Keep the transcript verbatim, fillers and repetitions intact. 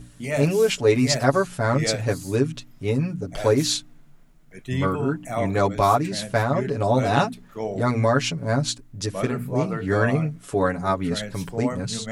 Yes. English ladies yes. ever found yes. to have lived in the place Medieval murdered and no bodies found and all that? Young Martian asked, definitively yearning for an obvious completeness.